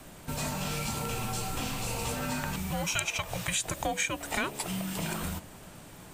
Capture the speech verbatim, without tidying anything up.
Muszę jeszcze kupić taką siatkę.